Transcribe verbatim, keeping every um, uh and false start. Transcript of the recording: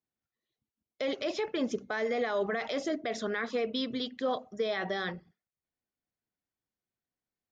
El eje principal de la obra es el personaje bíblico de Adán.